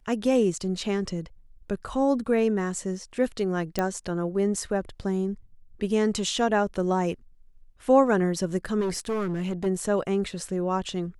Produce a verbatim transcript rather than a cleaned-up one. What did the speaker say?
I gazed enchanted, but cold gray masses, drifting like dust on a wind-swept plain, began to shut out the light, forerunners of the coming storm I had been so anxiously watching.